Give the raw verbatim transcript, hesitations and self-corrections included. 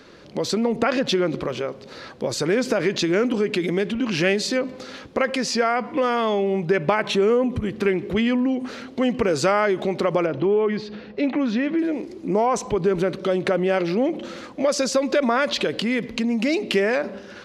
Vossa Excelência não está retirando o projeto. Vossa Excelência está retirando o requerimento de urgência para que se abra um debate amplo e tranquilo com o empresário, com trabalhadores. Inclusive, nós podemos encaminhar junto uma sessão temática aqui, porque ninguém quer